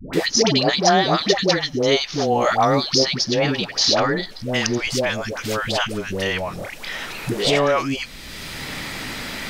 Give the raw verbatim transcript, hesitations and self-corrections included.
It's getting nighttime. I'm just gonna turn in day for our own sake since we haven't even started. And we spent like the first half of the day wondering, destroy all the